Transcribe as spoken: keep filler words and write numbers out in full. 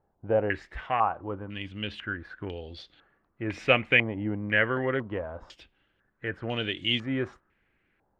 that is taught within these mystery schools is something that you never would have guessed. It's one of the easiest